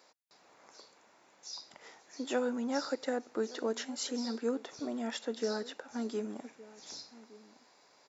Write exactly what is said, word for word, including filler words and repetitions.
джой меня хотят быть очень сильно бьют меня что делать помоги мне